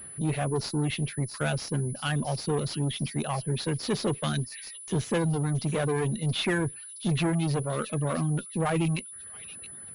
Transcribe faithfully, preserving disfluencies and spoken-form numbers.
you have with Solution Tree Press, and I'm also a Solution Tree author. So it's just so fun to sit in the room together and, and share the journeys of our of our own writing